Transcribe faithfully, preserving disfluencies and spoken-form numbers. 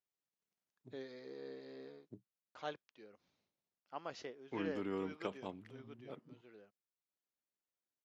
Ee, kalp diyorum. Ama şey özür dilerim. Uyduruyorum Duygu diyorum. kafamda. Duygu diyorum. Özür dilerim.